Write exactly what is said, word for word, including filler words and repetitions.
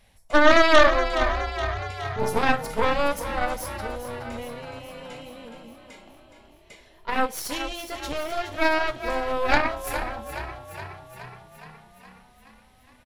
was what's closest to me. I see the children grow outside.